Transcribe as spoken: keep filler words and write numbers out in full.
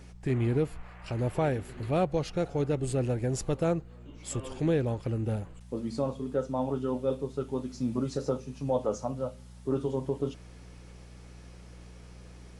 Temirov, Hanafayev va boshqa qoidabuzarlarga nisbatan sud hukmi e'lon qilindi. O'zbekiston Respublikasi Ma'muriy javobgarlik to'g'risidagi kodeksining bir yuz sakson uchinchi moddasi hamda bir yuz to'qson to'rtinchi